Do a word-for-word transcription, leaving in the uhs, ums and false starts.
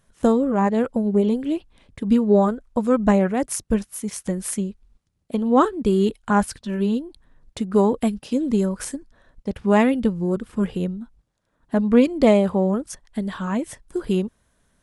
though rather unwillingly, to be won over by Red's persistency, and one day asked the ring to go and kill the oxen that were in the wood for him, and bring their horns and hides to him.